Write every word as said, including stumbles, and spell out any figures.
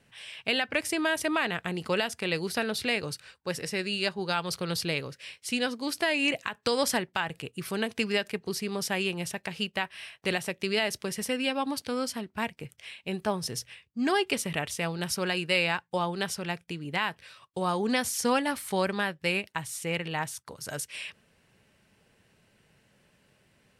En la próxima semana, a Nicolás, que le gustan los Legos, pues ese día jugamos con los Legos. Si nos gusta ir a todos al parque, y fue una actividad que pusimos ahí en esa cajita de las actividades, pues ese día vamos todos al parque. Entonces, no hay que cerrarse a una sola idea o a una sola actividad o a una sola forma de hacer las cosas.